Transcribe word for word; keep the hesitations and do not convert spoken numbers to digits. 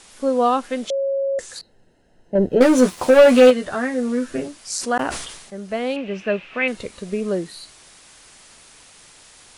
flew off in sharks, and ends of corrugated iron roofing slapped and banged as though frantic to be loose.